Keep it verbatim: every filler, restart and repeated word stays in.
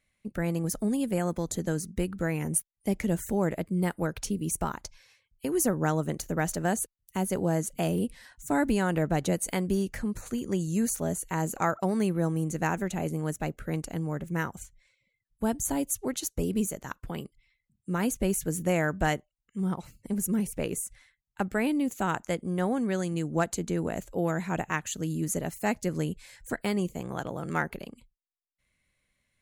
Branding was only available to those big brands that could afford a network T V spot. It was irrelevant to the rest of us, as it was A, far beyond our budgets, and B, completely useless as our only real means of advertising was by print and word of mouth. Websites were just babies at that point. MySpace was there, but, well, it was MySpace. A brand new thought that no one really knew what to do with or how to actually use it effectively for anything, let alone marketing.